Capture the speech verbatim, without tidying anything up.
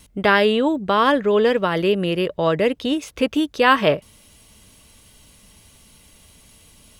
डाईऊ बाल रोलर वाले मेरे ऑर्डर की स्थिति क्या है?